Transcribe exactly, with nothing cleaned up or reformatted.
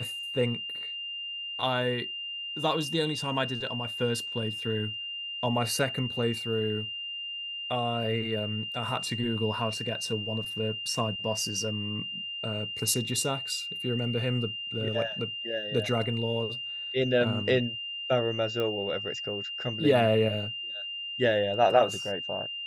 I think I that was the only time I did it on my first playthrough. On my second playthrough, I um I had to Google how to get to one of the side bosses, um uh Placidusax, if you remember him, the the yeah, like the yeah, yeah. the Dragon Lord in um, um in Barrow Mazur or whatever it's called, Crumbling. Yeah, yeah, yeah, yeah, yeah. That that was a great fight.